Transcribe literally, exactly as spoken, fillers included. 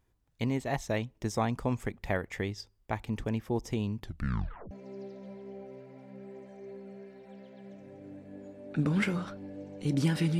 In his essay Design Conflict Territories, back in twenty fourteen, Taboo. Bonjour et bienvenue